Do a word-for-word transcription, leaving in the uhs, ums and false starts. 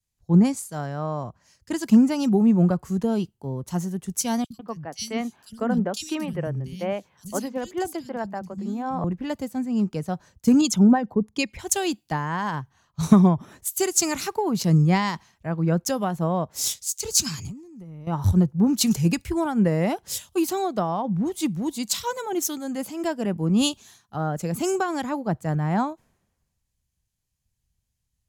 보냈어요. 그래서 굉장히 몸이 뭔가 굳어 있고 자세도 좋지 않을 것 것 같은 같은 그런 그런 느낌이 느낌이 들었는데 들었는데 어제 어제 제가 제가 필라테스를 필라테스를 갔다 갔다 왔거든요. 왔거든요. 우리 필라테스 선생님께서 "등이 정말 곧게 펴져 있다. 스트레칭을 하고 오셨냐?"라고 여쭤봐서 "스트레칭 안 했는데. 아 나 몸 지금 되게 피곤한데. 어 이상하다. 뭐지, 뭐지? 차 안에만 있었는데." 생각을 해 보니 어 제가 생방을 하고 갔잖아요.